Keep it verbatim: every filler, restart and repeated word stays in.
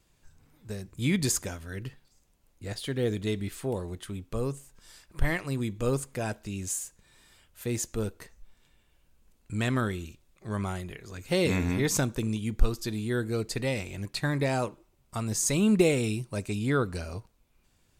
that you discovered yesterday or the day before, which we both, apparently we both got these Facebook memory reminders. Like, hey, mm-hmm. here's something that you posted a year ago today. And it turned out on the same day, like a year ago,